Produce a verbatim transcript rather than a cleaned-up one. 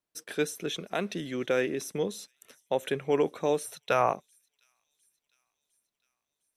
christlichen Antijudaismus auf den Holocaust dar.